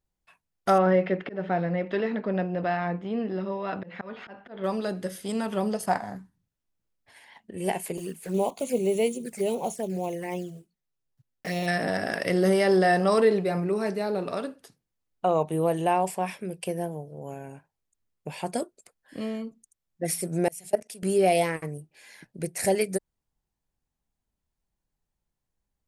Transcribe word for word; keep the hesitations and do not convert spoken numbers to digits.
اه هي كانت كده فعلا، هي بتقولي احنا كنا بنبقى قاعدين اللي هو بنحاول حتى الرملة تدفينا، الرملة ساقعة. لا، في ال- في المواقف اللي زي دي بتلاقيهم اصلا مولعين. آه اللي هي النار اللي بيعملوها دي على الأرض. اه، بيولعوا فحم كده و- وحطب، مم. بس بمسافات كبيرة يعني، بتخلي